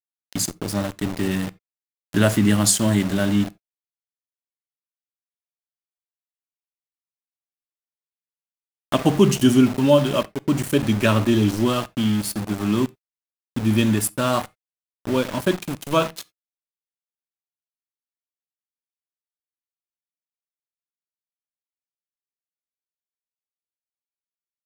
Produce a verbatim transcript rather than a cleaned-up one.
qui se pose à la tête de, de la fédération et de la ligue. À propos du développement, à propos du fait de garder les joueurs qui se développent, qui deviennent des stars, ouais, en fait, tu, tu vois,